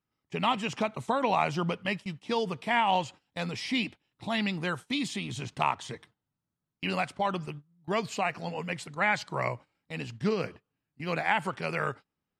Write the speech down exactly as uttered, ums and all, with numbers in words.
to not just cut the fertilizer, but make you kill the cows and the sheep, claiming their feces is toxic. Even though that's part of the growth cycle and what makes the grass grow and is good. You go to Africa, there are